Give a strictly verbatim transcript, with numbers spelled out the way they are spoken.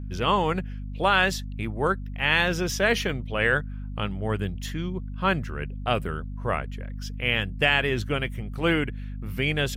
his own. Plus, he worked as a session player on more than two hundred other projects. And that is going to conclude Venus